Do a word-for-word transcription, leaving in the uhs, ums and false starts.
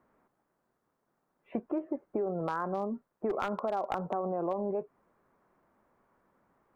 Ŝi kisis tiun manon, kiu ankoraŭ antaŭnelonge